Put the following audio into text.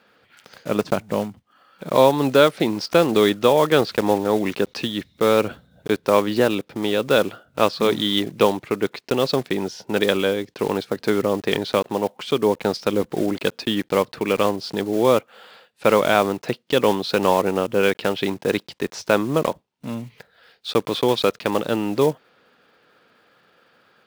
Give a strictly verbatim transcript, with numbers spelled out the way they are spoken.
Eller tvärtom. Ja, men där finns det ändå idag ganska många olika typer utav hjälpmedel. Alltså mm. i de produkterna som finns när det gäller elektronisk fakturahantering, så att man också då kan ställa upp olika typer av toleransnivåer för att även täcka de scenarierna där det kanske inte riktigt stämmer då. Mm. Så på så sätt kan man ändå